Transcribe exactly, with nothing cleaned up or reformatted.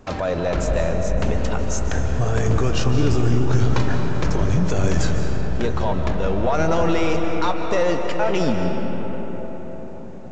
Bei Let's Dance mittanzt. Mein Gott, schon wieder so eine Luke. So ein Hinterhalt. Hier kommt the one and only Abdel Karim.